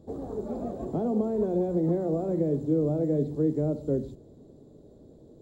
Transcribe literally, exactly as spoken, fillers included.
I don't mind not having hair. A lot of guys do. A lot of guys freak out, start